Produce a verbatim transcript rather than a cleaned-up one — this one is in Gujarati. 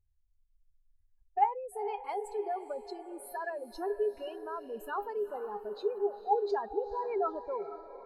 પેરિસ અને એમ્સ્ટરડમ વચ્ચેની સરળ ઝડપી ટ્રેનમાં મુસાફરી કર્યા પછી હું ઊર્જાથી ભરેલો હતો.